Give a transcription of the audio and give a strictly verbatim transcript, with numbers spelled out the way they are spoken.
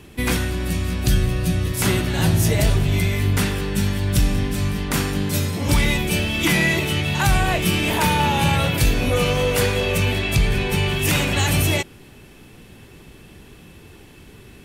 Didn't I tell you? With you I have hope. Didn't I tell you?